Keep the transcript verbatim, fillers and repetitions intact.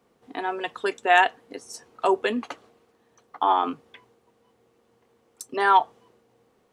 and I'm going to click that. It's open. Um, now,